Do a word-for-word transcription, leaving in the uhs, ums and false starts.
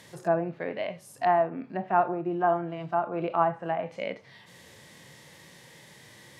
was going through this. Um, they felt really lonely and felt really isolated.